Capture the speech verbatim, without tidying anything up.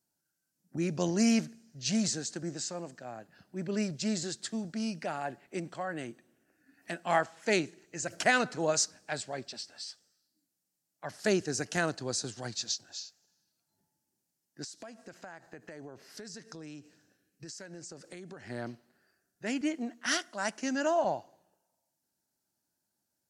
We believe Jesus to be the Son of God. We believe Jesus to be God incarnate. And our faith is accounted to us as righteousness. Our faith is accounted to us as righteousness. Despite the fact that they were physically descendants of Abraham, they didn't act like him at all.